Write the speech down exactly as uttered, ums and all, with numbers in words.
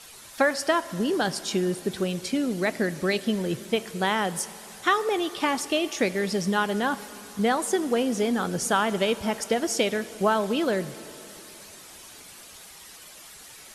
First up, we must choose between two record-breakingly thick lads. How many Cascade triggers is not enough? Nelson weighs in on the side of Apex Devastator, while Wheeler